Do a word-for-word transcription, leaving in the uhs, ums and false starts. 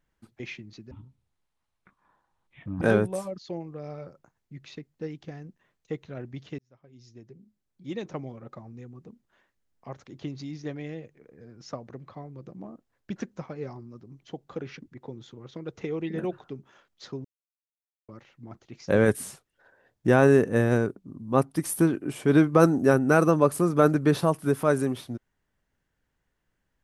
beşinci de. Şu an. Evet. Yıllar sonra yüksekteyken tekrar bir kez daha izledim. Yine tam olarak anlayamadım. Artık ikinciyi izlemeye e, sabrım kalmadı ama bir tık daha iyi anladım. Çok karışık bir konusu var. Sonra teorileri okudum. Çıl var Matrix'te. Evet. Yani e, Matrix'te şöyle bir ben yani nereden baksanız ben de beş altı defa izlemiştim.